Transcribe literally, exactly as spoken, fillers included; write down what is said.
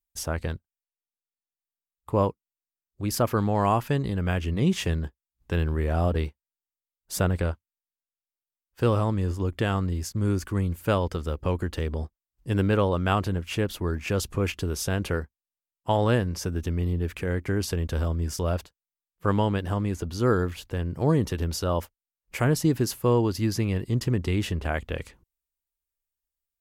Second, quote, "We suffer more often in imagination than in reality." Seneca. Phil Hellmuth looked down the smooth green felt of the poker table. In the middle, a mountain of chips were just pushed to the center. "All in," said the diminutive character sitting to Hellmuth's left. For a moment, Hellmuth observed, then oriented himself, trying to see if his foe was using an intimidation tactic.